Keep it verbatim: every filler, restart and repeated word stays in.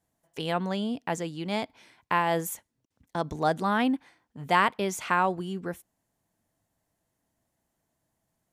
family, as a unit, as a bloodline, that is how we ref-